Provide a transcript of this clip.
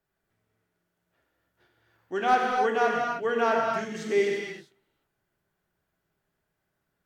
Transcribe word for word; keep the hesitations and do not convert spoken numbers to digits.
We're not, we're not, we're not doomsday